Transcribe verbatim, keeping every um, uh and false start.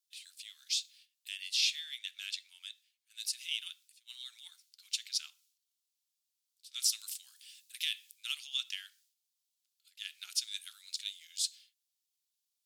your viewers. And it's sharing that magic moment and then saying, hey, you know what? If you want to learn more, go check us out. So that's number four. And again, not a whole lot there. Again, not something that everyone's going to use.